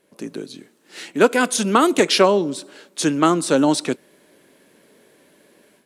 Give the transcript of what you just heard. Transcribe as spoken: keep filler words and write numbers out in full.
de Dieu. Et là, quand tu demandes quelque chose, tu demandes selon ce que